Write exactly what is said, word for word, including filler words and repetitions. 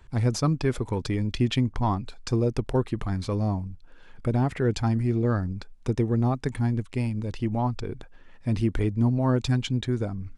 I had some difficulty in teaching Pont to let the porcupines alone, but after a time he learned that they were not the kind of game that he wanted, and he paid no more attention to them